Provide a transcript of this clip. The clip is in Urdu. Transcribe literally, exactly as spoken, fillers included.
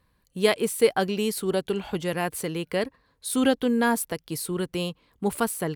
یا اس سے اگلی سورۃ الحجرات سے لے کر سورۃ الناس تک کی سورتیں مفصل